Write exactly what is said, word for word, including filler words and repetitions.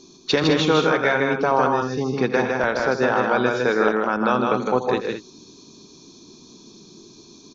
چه می‌شد اگر می‌توانستیم که ده درصد اول ثروتمندان به خود